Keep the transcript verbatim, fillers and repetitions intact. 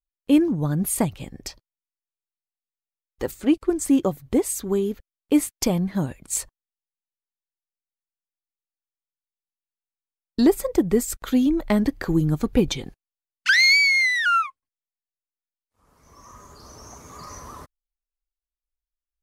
in one second. The frequency of this wave is ten hertz. Listen to this scream and the cooing of a pigeon.